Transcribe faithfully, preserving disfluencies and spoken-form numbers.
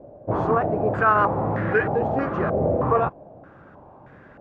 Select the guitar that suits you. But I